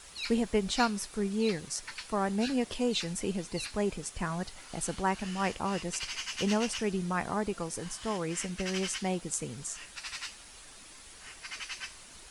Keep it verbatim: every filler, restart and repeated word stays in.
We have been chums for years, for on many occasions he has displayed his talent as a black and white artist in illustrating my articles and stories in various magazines.